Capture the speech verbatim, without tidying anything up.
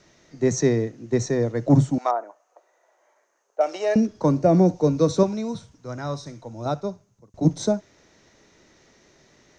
de ese, de ese recurso humano. También contamos con dos ómnibus donados en comodato por CUTSA.